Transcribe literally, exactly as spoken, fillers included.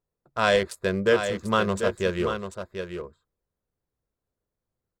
a extender, a sus, extender manos hacia sus Dios. manos hacia Dios.